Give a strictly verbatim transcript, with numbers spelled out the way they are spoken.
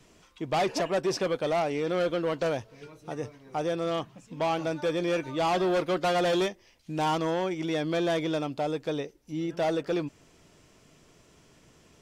ಈ ಬಾಯಿ ಚಪ್ಪಳ ತೀಸ್ಕೋಬೇಕಲ್ಲ, ಏನೋ ಹೇಳ್ಕೊಂಡು ಹೊಂಟವೆ. ಅದೇ ಅದೇನೋ ಬಾಂಡ್ ಅಂತ ಅದೇನು ಯಾವುದು ವರ್ಕೌಟ್ ಆಗಲ್ಲ. ಇಲ್ಲಿ ನಾನು ಇಲ್ಲಿ ಎಮ್ ಎಲ್ ಎ ಆಗಿಲ್ಲ ನಮ್ಮ ತಾಲೂಕಲ್ಲಿ, ಈ ತಾಲೂಕಲ್ಲಿ